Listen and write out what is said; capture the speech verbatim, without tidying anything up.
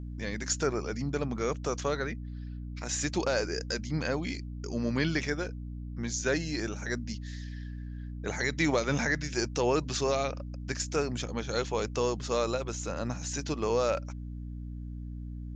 يعني ديكستر القديم ده لما جربت اتفرج عليه حسيته قديم قوي وممل كده، مش زي الحاجات دي الحاجات دي وبعدين الحاجات دي اتطورت بسرعه. ديكستر مش مش عارف هو اتطور بسرعه لا، بس انا حسيته اللي هو